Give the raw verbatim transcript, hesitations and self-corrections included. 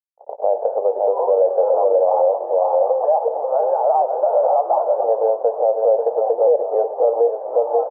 to chyba tylko z daleka tak leciało. Nie wiem, coś nas słuchajcie do tej gierki, aczkolwiek